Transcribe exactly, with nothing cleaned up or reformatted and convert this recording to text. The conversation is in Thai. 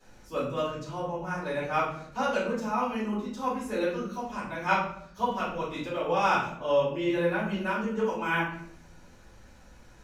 ส่วนตัวคือชอบมากๆเลยนะครับถ้าเกิดมื้อเช้าเมนูที่ชอบพิเศษเลยก็คือข้าวผัดนะครับข้าวผัดปกติจะแบบว่าเอ่อมีอะไรนะมีน้ำเยอะๆออกมา